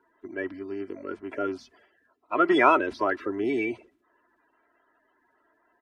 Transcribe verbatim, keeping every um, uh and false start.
maybe you leave them with, because I'm gonna be honest, like for me,